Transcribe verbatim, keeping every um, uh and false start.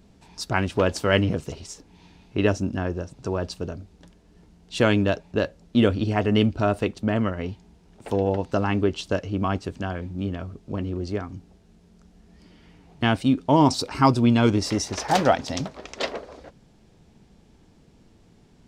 Spanish words for any of these. He doesn't know the, the words for them, showing that, that, you know, he had an imperfect memory for the language that he might have known, you know, when he was young. Now, if you ask, how do we know this is his handwriting?